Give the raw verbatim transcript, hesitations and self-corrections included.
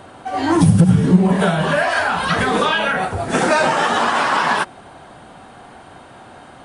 What the? Yeah! I got a lighter!